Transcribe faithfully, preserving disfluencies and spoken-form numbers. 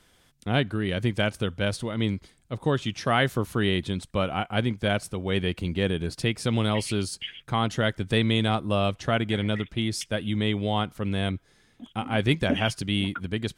I agree. I think that's their best way. I mean, of course, you try for free agents, but I, I think that's the way they can get it, is take someone else's contract that they may not love, try to get another piece that you may want from them. I, I think that has to be the biggest